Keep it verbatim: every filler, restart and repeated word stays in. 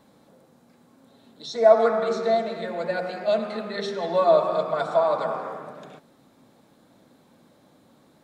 You see, I wouldn't be standing here without the unconditional love of my Father.